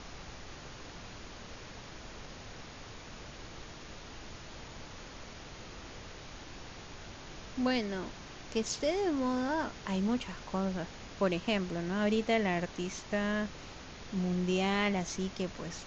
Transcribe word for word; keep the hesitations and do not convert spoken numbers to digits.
Bueno, que esté de moda, hay muchas cosas. Por ejemplo, ¿no? Ahorita el artista mundial, así que pues